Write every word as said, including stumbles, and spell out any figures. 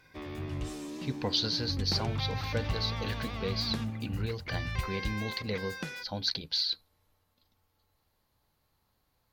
He processes the sounds of fretless electric bass in real time, creating multi-level soundscapes.